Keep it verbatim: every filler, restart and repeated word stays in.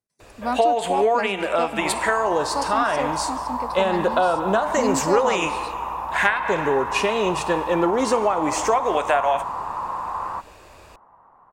Paul's warning of these perilous times, and um, nothing's really happened or changed, and, and the reason why we struggle with that often